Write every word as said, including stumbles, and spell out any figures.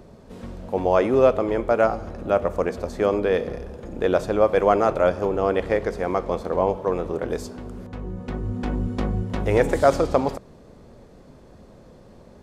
Como ayuda también para la reforestación de, de la selva peruana a través de una O N G que se llama Conservamos Pro Naturaleza. En este caso estamos